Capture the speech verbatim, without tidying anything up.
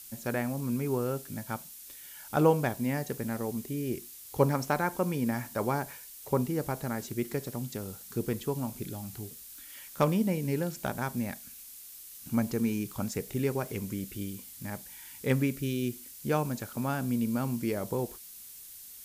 แสดงว่ามันไม่เวิร์กนะครับอารมณ์แบบนี้จะเป็นอารมณ์ที่คนทำสตาร์ทอัพก็มีนะแต่ว่าคนที่จะพัฒนาชีวิตก็จะต้องเจอคือเป็นช่วงลองผิดลองถูกคราวนี้ในในเรื่องสตาร์ทอัพเนี่ยมันจะมีคอนเซ็ปต์ที่เรียกว่า เอ็ม วี พี นะครับ เอ็ม วี พี ย่อมาจากคำว่า minimum viable